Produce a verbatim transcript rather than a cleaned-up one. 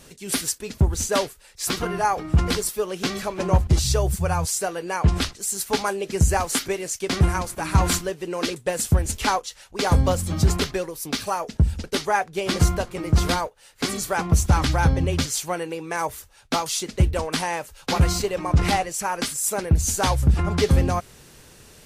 It used to speak for itself, just put it out. Niggas feel like he coming off the shelf without selling out. This is for my niggas out spitting, skipping house to house, living on their best friend's couch. We out busting just to build up some clout, but the rap game is stuck in a drought. Cause these rappers stop rapping, they just running their mouth about shit they don't have. While that shit in my pad is hot as the sun in the south. I'm giving all